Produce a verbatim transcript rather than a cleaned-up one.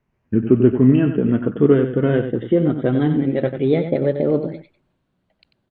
Это документы, на которые опираются все национальные мероприятия в этой области.